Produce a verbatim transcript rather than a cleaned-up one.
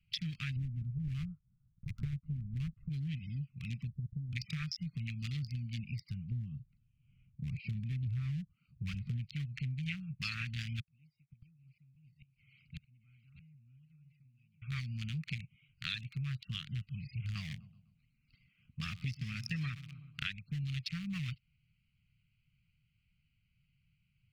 tu aliyejeruhiwa wakati watu wawili walipofyatua risasi kwenye ubalozi mjini Istanbul. Washambuliaji hao walifanikiwa kukimbia baada ya polisi kujibu mashambulizi, lakini baadaye mmoja wa washambuliaji hao mwanamke alikamatwa na polisi hao. Maafisa wanasema alikuwa mwanachama wa